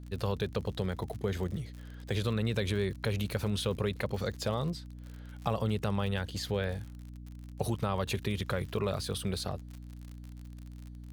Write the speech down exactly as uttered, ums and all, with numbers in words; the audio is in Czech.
je toho ty to potom jako kupuješ od nich. Takže to není tak, že by každý kafe musel projít Cup of Excellence, ale oni tam mají nějaký svoje ochutnávače, kteří říkají, tohle je asi osmdesát